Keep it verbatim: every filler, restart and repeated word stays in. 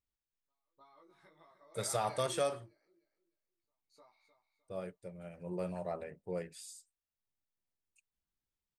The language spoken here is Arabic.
تسعتاشر. صح. طيب تمام، الله ينور عليك، كويس.